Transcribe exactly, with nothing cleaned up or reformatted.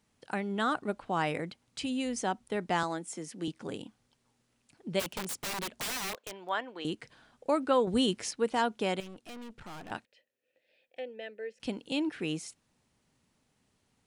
are not required to use up their balances weekly. They can spend it all in one week or go weeks without getting any product. And members can increase